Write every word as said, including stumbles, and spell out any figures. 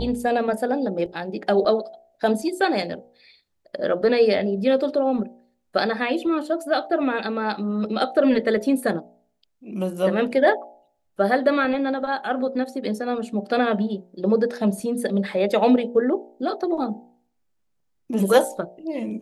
سنة مثلا لما يبقى عندك، او او خمسين سنة يعني، ربنا يعني يدينا طول العمر، فانا هعيش مع الشخص ده اكتر مع مع- م- اكتر من ثلاثين سنة. تمام بالظبط. كده. فهل ده معناه ان انا بقى اربط نفسي بانسان انا مش مقتنعة بيه لمدة خمسين سنة من حياتي، عمري كله؟ لا طبعا. بالظبط. مجازفة. يعني